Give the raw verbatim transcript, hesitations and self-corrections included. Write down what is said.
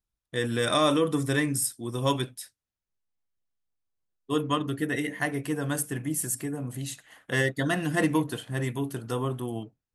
ال اه لورد اوف ذا رينجز وذا هوبيت. دول برضو كده ايه، حاجه كده ماستر بيسز كده مفيش. آه كمان هاري بوتر، هاري بوتر ده برضو